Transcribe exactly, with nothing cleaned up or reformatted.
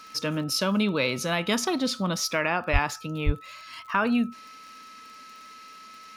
wisdom in so many ways. And I guess I just want to start out by asking you how you